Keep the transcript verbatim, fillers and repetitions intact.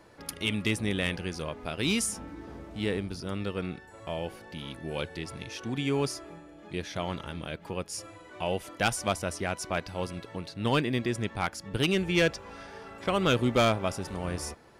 im Disneyland Resort Paris, hier im Besonderen auf die Walt Disney Studios. Wir schauen einmal kurz auf das, was das Jahr zweitausendneun in den Disney Parks bringen wird. Schauen mal rüber, was es Neues